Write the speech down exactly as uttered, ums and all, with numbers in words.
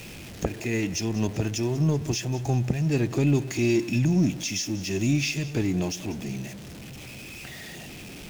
perché giorno per giorno possiamo comprendere quello che Lui ci suggerisce per il nostro bene.